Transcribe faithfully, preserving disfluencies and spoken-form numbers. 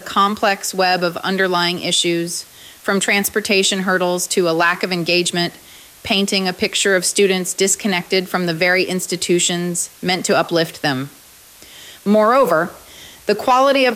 complex web of underlying issues, from transportation hurdles to a lack of engagement, painting a picture of students disconnected from the very institutions meant to uplift them. Moreover, the quality of